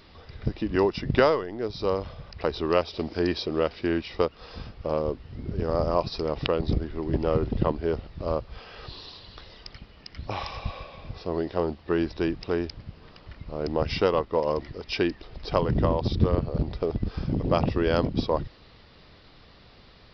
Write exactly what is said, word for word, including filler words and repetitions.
to keep the orchard going as a place of rest and peace and refuge for uh, you know, us and our friends and people we know to come here. Uh, so we can come and breathe deeply. Uh, in my shed I've got a, a cheap Telecaster and a, a battery amp, so I